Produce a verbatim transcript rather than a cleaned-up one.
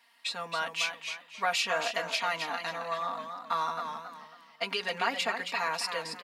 so much, Russia and China and Iran. Um, and given my checkered past and